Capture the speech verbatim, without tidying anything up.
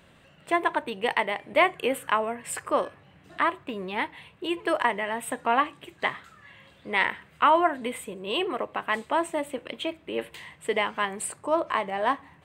Contoh ketiga ada that is our school. Artinya itu adalah sekolah kita. Nah, our di sini merupakan possessive adjective, sedangkan school adalah